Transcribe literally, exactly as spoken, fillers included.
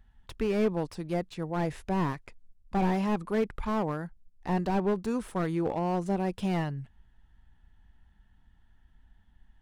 to be able to get your wife back, but I have great power, and I will do for you all that I can."